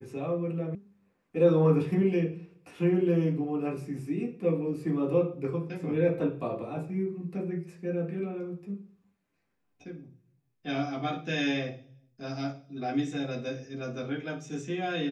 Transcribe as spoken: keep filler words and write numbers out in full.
Pesado por la... Era como terrible, terrible como narcisista, pues si mató, dejó que Sí, se pues. muriera hasta el papá, así con tal de que se quedara piola la cuestión. Sí, po. Y a- aparte, a- a- la misa era, te- era terrible obsesiva y